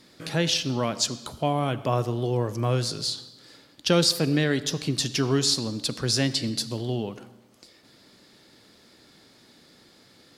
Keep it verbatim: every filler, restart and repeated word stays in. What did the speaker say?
Location rights required by the law of Moses, Joseph and Mary took him to Jerusalem to present him to the Lord.